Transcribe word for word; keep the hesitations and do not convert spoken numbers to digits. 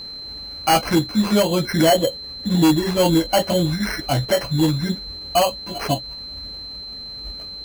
Après plusieurs reculades, il est désormais attendu à quatre virgule un pour cent.